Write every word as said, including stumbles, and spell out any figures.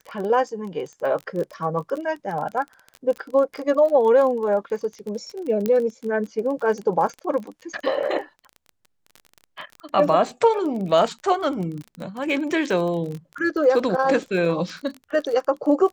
달라지는 게 있어요, 그 단어 끝날 때마다. 근데 그거 그게 너무 어려운 거예요. 그래서 지금 십몇 년이 지난 지금까지도 마스터를 못했어요. 아, 그래서 마스터는, 마스터는 하기 힘들죠. 그래도 저도 약간, 못했어요. 그래도 약간 고급